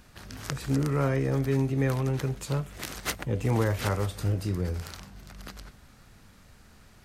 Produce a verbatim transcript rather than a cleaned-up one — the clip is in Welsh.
Oes unrhyw rai am fynd i mewn yn gyntaf? Ie, dim well aros tan y diwedd.